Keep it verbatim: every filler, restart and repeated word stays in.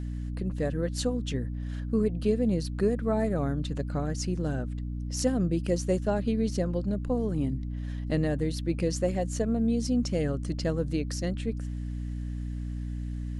Confederate soldier who had given his good right arm to the cause he loved, some because they thought he resembled Napoleon, and others because they had some amusing tale to tell of the eccentric